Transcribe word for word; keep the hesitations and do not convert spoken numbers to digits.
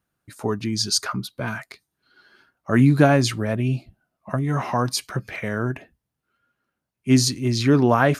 before Jesus comes back. Are you guys ready? Are your hearts prepared? Is, is your life